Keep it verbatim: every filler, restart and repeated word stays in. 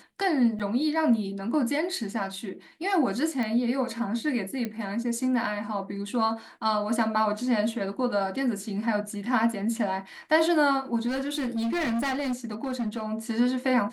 更容易让你能够坚持下去。因为我之前也有尝试给自己培养一些新的爱好，比如说，呃，我想把我之前学过的电子琴还有吉他捡起来。但是呢，我觉得就是一个人在练习的过程中，其实是非常